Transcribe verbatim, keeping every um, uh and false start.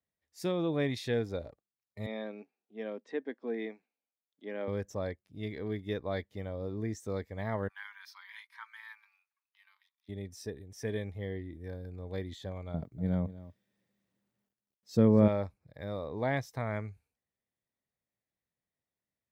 So the lady shows up, and, you know, typically, you know, it's like you we get, like, you know, at least, like, an hour notice, like, "Hey, come in, and, you know, you need to sit in sit in here, y uh, and the lady's showing up," you know? You know? So, uh, uh, last time